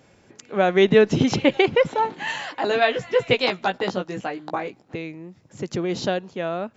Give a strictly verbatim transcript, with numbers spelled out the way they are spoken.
Well, radio D Js. I love it. I just just taking advantage of this like mic thing situation here.